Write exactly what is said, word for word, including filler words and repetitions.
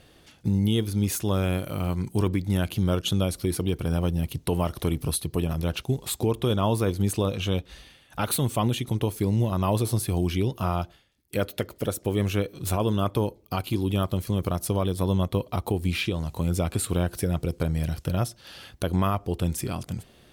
Nie v zmysle um, urobiť nejaký merchandise, ktorý sa bude predávať, nejaký tovar, ktorý proste pôjde na dračku. Skôr to je naozaj v zmysle, že ak som fanúšikom toho filmu a naozaj som si ho užil a ja to tak teraz poviem, že vzhľadom na to, akí ľudia na tom filme pracovali, vzhľadom na to, ako vyšiel nakoniec, aké sú reakcie na predpremiérach teraz, tak má potenciál ten.